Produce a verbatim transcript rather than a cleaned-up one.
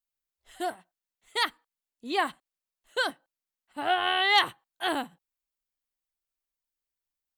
huh, ha, yeah, huh, ha, yeah, uh.